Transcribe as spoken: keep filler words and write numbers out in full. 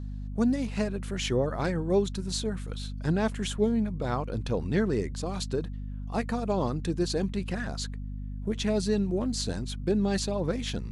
When they headed for shore, I arose to the surface, and after swimming about until nearly exhausted, I caught on to this empty cask, which has in one sense been my salvation.